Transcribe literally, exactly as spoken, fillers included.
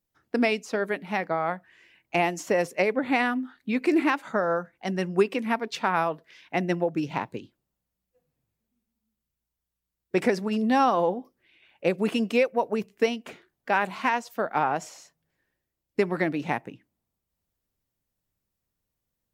the maidservant Hagar and says, Abraham, you can have her, and then we can have a child, and then we'll be happy. Because we know if we can get what we think God has for us, then we're going to be happy.